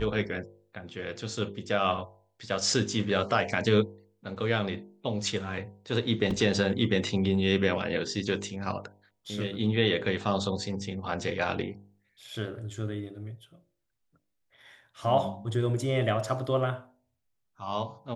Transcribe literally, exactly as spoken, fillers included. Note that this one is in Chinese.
就会感感觉就是比较比较刺激，比较带感，就能够让你动起来，就是一边健身一边听音乐一边玩游戏，就挺好的。因为是的，音乐也可以放松心情，缓解压力。是的，你说的一点都没错。好，我嗯，觉得我们今天也聊差不多啦。好，那